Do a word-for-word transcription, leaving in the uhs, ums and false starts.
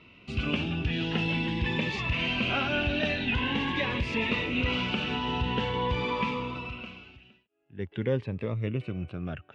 Oh Dios, aleluya Señor. Lectura del Santo Evangelio según San Marcos.